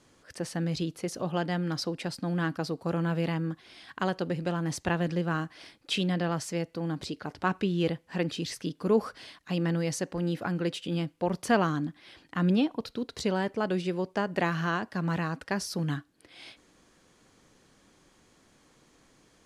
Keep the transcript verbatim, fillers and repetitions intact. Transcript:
Chce se mi říci s ohledem na současnou nákazu koronavirem, ale to bych byla nespravedlivá. Čína dala světu například papír, hrnčířský kruh a jmenuje se po ní v angličtině porcelán. A mně odtud přilétla do života drahá kamarádka Suna.